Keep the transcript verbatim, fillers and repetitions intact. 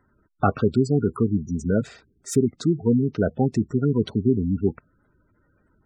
Après deux ans de covid dix-neuf, Selectube remonte la pente et pourrait retrouver le niveau.